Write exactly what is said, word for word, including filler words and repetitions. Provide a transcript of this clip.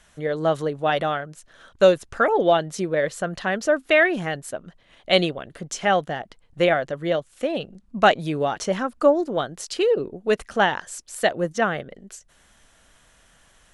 Your lovely white arms. Those pearl ones you wear sometimes are very handsome. Anyone could tell that they are the real thing. But you ought to have gold ones, too, with clasps set with diamonds.